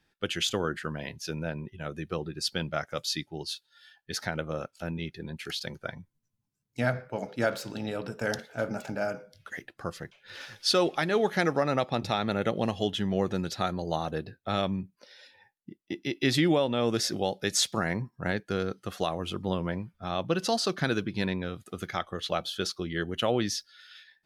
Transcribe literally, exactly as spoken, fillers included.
but your storage remains. And then, you know, the ability to spin back up S Q L is, is kind of a, a neat and interesting thing. Yeah, well, you absolutely nailed it there. I have nothing to add. Great. Perfect. So I know we're kind of running up on time, and I don't want to hold you more than the time allotted. Um, as you well know, this, well, it's spring, right? The the flowers are blooming, uh, but it's also kind of the beginning of, of the Cockroach Labs fiscal year, which always